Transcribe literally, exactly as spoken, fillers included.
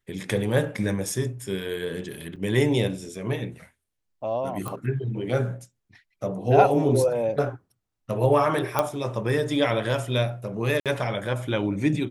الكلمات لمست آه، الميلينيالز زمان يعني. ما اه. بيخاطبهم بجد. طب لا هو امه و... مسافره. طب هو عامل حفله، طب هي تيجي على غفله، طب وهي جت على غفله والفيديو